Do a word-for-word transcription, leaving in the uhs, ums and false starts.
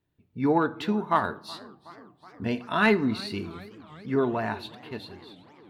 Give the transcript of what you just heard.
your two hearts, may I receive your last kisses.